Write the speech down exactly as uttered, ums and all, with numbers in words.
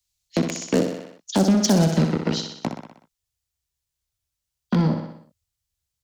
X 자동차가 돼보고 싶어. 응.